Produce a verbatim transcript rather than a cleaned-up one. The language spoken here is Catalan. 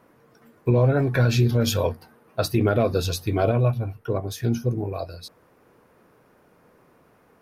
L'òrgan que hagi resolt estimarà o desestimarà les reclamacions formulades.